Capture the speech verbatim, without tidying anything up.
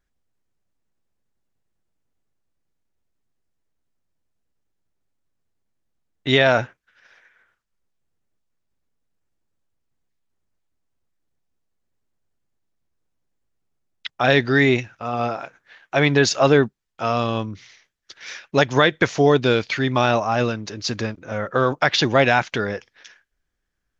Yeah. I agree. Uh, I mean, there's other, um, like right before the Three Mile Island incident, or, or actually right after it.